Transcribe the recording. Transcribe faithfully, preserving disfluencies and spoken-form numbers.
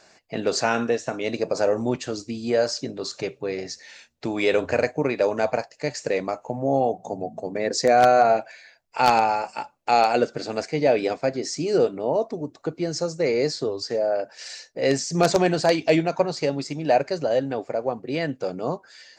en los Andes también y que pasaron muchos días y en los que pues tuvieron que recurrir a una práctica extrema como, como comerse a, a, a- a- a las personas que ya habían fallecido, ¿no? ¿Tú, tú qué piensas de eso? O sea, es más o menos, hay, hay una conocida muy similar que es la del náufrago hambriento, ¿no?